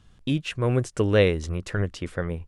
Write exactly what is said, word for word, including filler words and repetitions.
Each moment's delay is an eternity for me.